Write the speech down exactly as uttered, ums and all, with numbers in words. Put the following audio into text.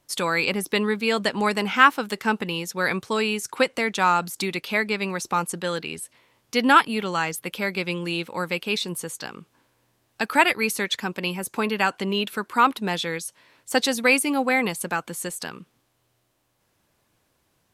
story, it has been revealed that more than half of the companies where employees quit their jobs due to caregiving responsibilities did not utilize the caregiving leave or vacation system. A credit research company has pointed out the need for prompt measures, such as raising awareness about the system.